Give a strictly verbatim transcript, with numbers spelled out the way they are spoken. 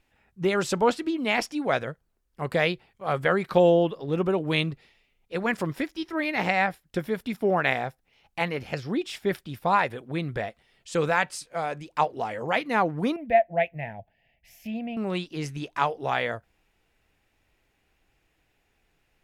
There's supposed to be nasty weather, okay? Uh, very cold, a little bit of wind. It went from fifty-three and a half to fifty-four and a half, and it has reached fifty-five at WynnBET. So that's uh, the outlier. Right now, WynnBET right now seemingly is the outlier.